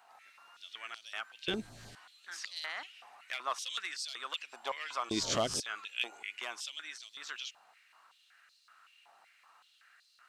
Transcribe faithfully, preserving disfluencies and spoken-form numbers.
Another one out of Appleton. Okay. So, yeah, no, some of these, uh, you look at the doors on these trucks, and uh, again, some of these, no, these are just